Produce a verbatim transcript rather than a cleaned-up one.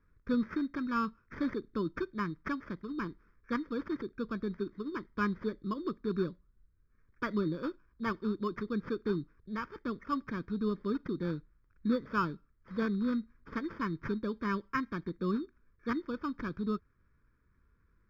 thường xuyên chăm lo xây dựng tổ chức đảng trong sạch vững mạnh, gắn với xây dựng cơ quan đơn vị vững mạnh toàn diện, mẫu mực tiêu biểu. Tại buổi lễ, Đảng ủy Bộ Chỉ huy quân sự tỉnh đã phát động phong trào thi đua với chủ đề luyện giỏi, rèn nghiêm, sẵn sàng chiến đấu cao, an toàn tuyệt đối, gắn với phong trào thi đua